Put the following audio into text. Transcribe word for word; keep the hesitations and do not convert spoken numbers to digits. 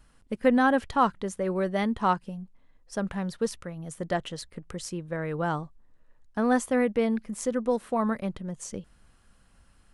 They could not have talked as they were then talking, sometimes whispering as the Duchess could perceive very well, unless there had been considerable former intimacy.